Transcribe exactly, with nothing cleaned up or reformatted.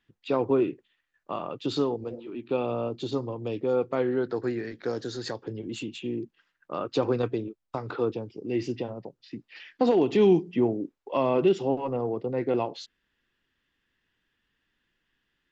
教会，呃，就是我们有一个，就是我们每个拜日都会有一个，就是小朋友一起去，呃，教会那边有上课这样子，类似这样的东西。那时候我就有，呃，那时候呢，我的那个老师。